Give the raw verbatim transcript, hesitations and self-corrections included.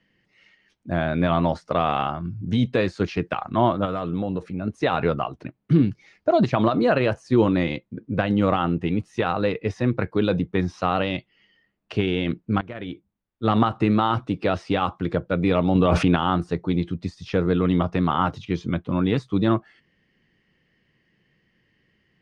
eh, nella nostra vita e società, no? Da, dal mondo finanziario ad altri. Però diciamo la mia reazione da ignorante iniziale è sempre quella di pensare che magari la matematica si applica, per dire, al mondo della finanza, e quindi tutti questi cervelloni matematici che si mettono lì e studiano.